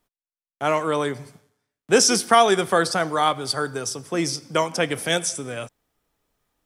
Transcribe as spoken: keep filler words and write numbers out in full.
I don't really, this is probably the first time Rob has heard this, so please don't take offense to this.